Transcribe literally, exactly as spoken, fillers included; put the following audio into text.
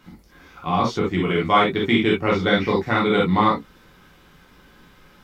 Asked if he would invite defeated presidential candidate Mark